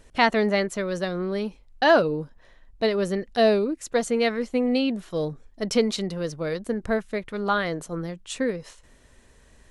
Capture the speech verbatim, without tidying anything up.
Catherine's answer was only, "Oh," but it was an "oh" expressing everything needful, attention to his words and perfect reliance on their truth.